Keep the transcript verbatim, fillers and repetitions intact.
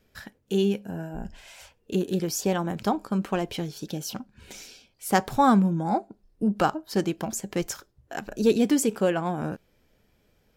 et, euh, et, et le ciel en même temps, comme pour la purification. Ça prend un moment, ou pas, ça dépend, ça peut être... Il y a, il y a deux écoles, hein.